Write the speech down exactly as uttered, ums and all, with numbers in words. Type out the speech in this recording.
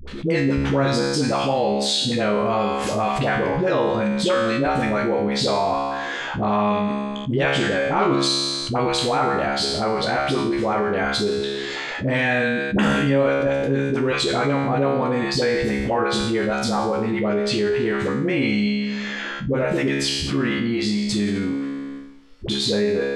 in the presence, in the halls, you know, of, of Capitol Hill, and certainly nothing like what we saw um, yesterday. I was, I was flabbergasted. I was absolutely flabbergasted. And you know, at the, the risk, I don't, I don't want to say anything partisan here. That's not what anybody's here hear from me. But I think it's pretty easy to to say that